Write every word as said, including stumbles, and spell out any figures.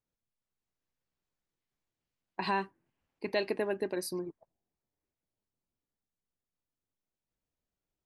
Ajá. ¿Qué tal? ¿Qué te, te parece muy bien?